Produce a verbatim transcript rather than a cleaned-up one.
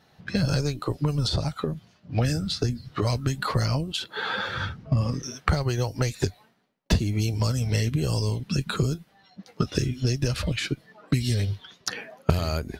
Yeah, I think women's soccer wins. They draw big crowds. Uh, they probably don't make the T V money, maybe, although they could. But they, they definitely should be getting. Uh,